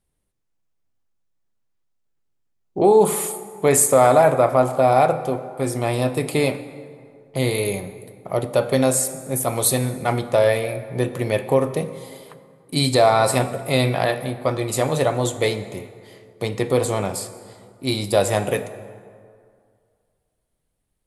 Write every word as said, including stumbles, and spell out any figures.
Uf, pues toda la verdad falta harto. Pues imagínate que eh, ahorita apenas estamos en la mitad de- del primer corte y ya se han- en- a- en- cuando iniciamos éramos veinte veinte personas y ya se han, re-